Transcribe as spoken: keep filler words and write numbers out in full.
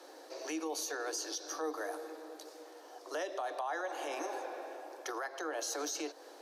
Legal Services Program, led by Byron Hing, Director and Associate